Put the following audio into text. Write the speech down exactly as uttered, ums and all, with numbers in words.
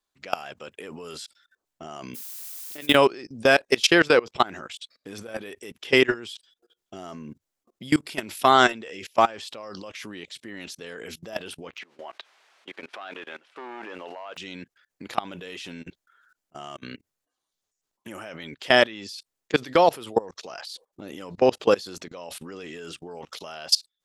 guy, but it was, um, and you know that it shares that with Pinehurst is that it, it caters. Um, you can find a five-star luxury experience there if that is what you want. You can find it in the food, in the lodging, in accommodation. Um, you know, having caddies because the golf is world class. Uh, You know, both places the golf really is world class.